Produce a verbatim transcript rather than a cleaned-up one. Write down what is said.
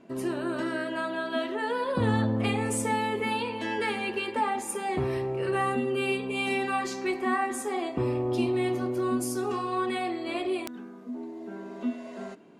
Anıları en sevdiğinde giderse, güvendiğin aşk biterse, kime tutunsun ellerin?